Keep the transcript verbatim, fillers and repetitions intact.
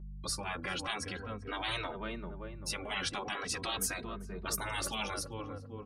посылают гражданских на войну. Тем более, что в данной ситуации основная сложность